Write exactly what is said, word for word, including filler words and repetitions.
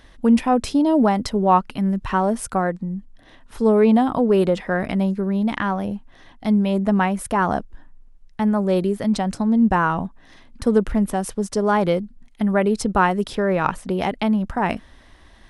When Troutina went to walk in the palace garden, Florina awaited her in a green alley, and made the mice gallop, and the ladies and gentlemen bow, till the princess was delighted, and ready to buy the curiosity at any price.